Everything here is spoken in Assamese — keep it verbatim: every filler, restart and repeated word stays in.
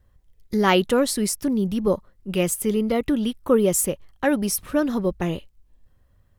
লাইটৰ ছুইচটো নিদিব। গেছ চিলিণ্ডাৰটো লিক কৰি আছে আৰু বিস্ফোৰণ হ'ব পাৰে।